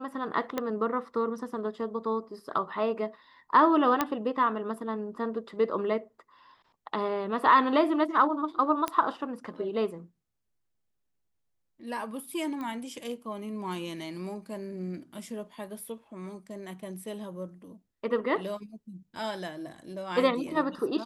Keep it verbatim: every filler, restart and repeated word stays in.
مثلًا أكل من برّه فطار مثلًا ساندوتشات بطاطس أو حاجة، أو لو أنا في البيت أعمل مثلًا ساندوتش بيض أومليت. آآ مثلًا أنا لازم، لازم أول ما أص أول ما أصحى أشرب نسكافيه لازم. لأ بُصّي، أنا ما عنديش أي قوانين معيّنة، يعني ممكن أشرب حاجة الصبح وممكن أكنسلها برضه، إيه ده اللي بجد؟ هو ممكن آه، لأ، لأ، اللي هو إيه ده يعني عادي أنتِ أنا ما باصحى بتفوقيش